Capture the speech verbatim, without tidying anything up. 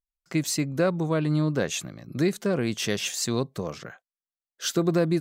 всегда бывали неудачными, да и вторые чаще всего тоже. Чтобы добиться